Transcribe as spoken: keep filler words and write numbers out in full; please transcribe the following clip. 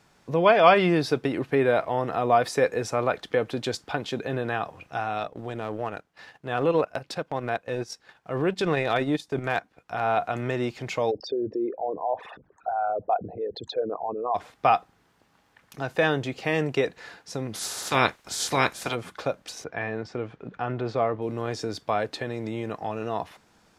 The way I use a beat repeater on a live set is I like to be able to just punch it in and out uh, when I want it. Now a little a tip on that is, originally I used to map uh, a MIDI control to the on-off uh, button here to turn it on and off, but I found you can get some slight, slight sort of clips and sort of undesirable noises by turning the unit on and off.